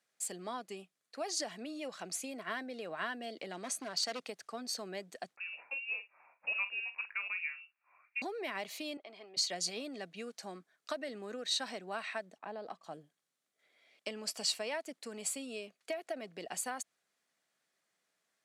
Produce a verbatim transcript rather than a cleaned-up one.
الماضي توجه مية وخمسين عاملة وعامل إلى مصنع شركة كونسوميد. هم عارفين إنهم مش راجعين لبيوتهم قبل مرور شهر واحد على الأقل. المستشفيات التونسية بتعتمد بالأساس